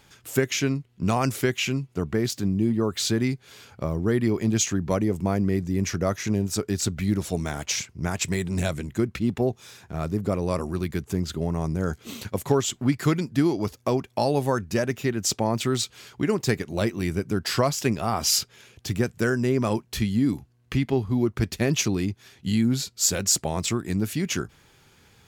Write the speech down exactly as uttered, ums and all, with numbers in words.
fiction, nonfiction. They're based in New York City. A radio industry buddy of mine made the introduction, and it's a, it's a beautiful match. Match made in heaven. Good people. Uh, they've got a lot of really good things going on there. Of course, we couldn't do it without all of our dedicated sponsors. We don't take it lightly that they're trusting us to get their name out to you, people who would potentially use said sponsor in the future.